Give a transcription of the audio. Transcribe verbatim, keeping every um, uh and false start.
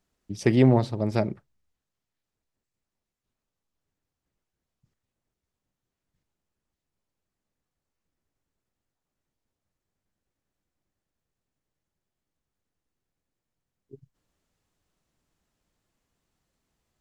Y seguimos avanzando.